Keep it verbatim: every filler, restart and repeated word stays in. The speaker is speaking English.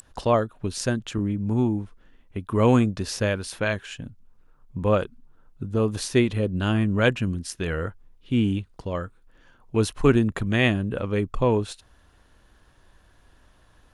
Clark was sent to remove a growing dissatisfaction. But, though the state had nine regiments there, he, Clark, was put in command of a post